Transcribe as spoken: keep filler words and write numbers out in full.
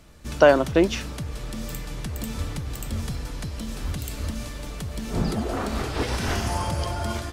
Tá aí na frente.